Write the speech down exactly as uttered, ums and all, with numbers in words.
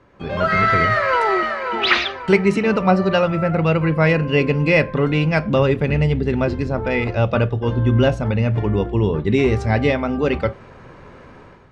Klik di sini untuk masuk ke dalam event terbaru Free Fire Dragon Gate. Perlu diingat bahwa event ini hanya bisa dimasuki sampai uh, pada pukul tujuh belas sampai dengan pukul dua puluh. Jadi sengaja emang gue record